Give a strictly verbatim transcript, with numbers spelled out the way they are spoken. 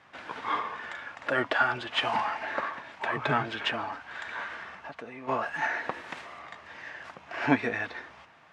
Third time's a charm. Third time's a charm. I tell you what, we had